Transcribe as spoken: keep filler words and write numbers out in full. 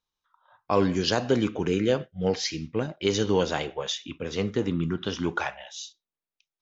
El llosat de llicorella, molt simple, és a dues aigües i presenta diminutes llucanes.